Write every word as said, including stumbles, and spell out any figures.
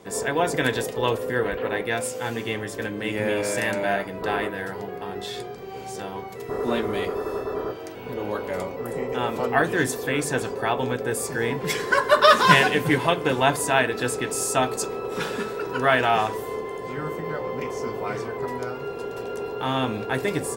I was gonna just blow through it, but I guess OmniGamer's gonna make yeah. me sandbag and die there a whole bunch. So blame me. It'll work out. Um, Arthur's face has a problem with this screen, and if you hug the left side, it just gets sucked right off. Did you ever figure out what makes the visor come down? Um, I think it's